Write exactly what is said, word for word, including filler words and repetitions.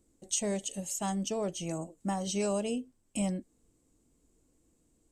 The Church of San Giorgio Maggiore in